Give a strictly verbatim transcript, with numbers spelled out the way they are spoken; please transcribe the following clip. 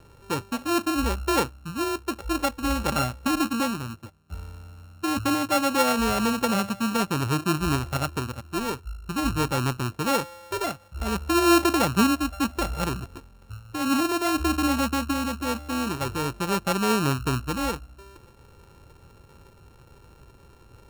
で、そこを取り出して、ずーっと戦ってくれるから、それで便利なんですよ。で、そのおかげで、あの、アメリカの白人男性の平均寿命が下がってるとかっていう、すごい状態になってるんですけど、ただ、あの、そういうことが現実としてはあるんですよ。で、日本の場合、その女性協力法っていうのが、それをされないようになってるんですけど、